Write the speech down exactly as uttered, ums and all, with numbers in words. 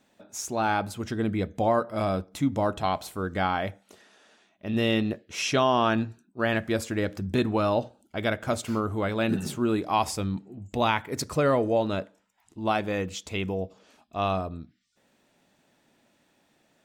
slabs, which are going to be a bar, uh, two bar tops for a guy. And then Sean ran up yesterday up to Bidwell. I got a customer who I landed this really awesome black. It's a Claro walnut live edge table. Um,